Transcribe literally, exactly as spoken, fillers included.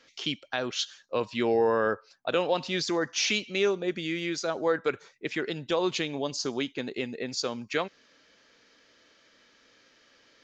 keep out of your, I don't want to use the word cheat meal, maybe you use that word, but if you're indulging once a week in, in, in some junk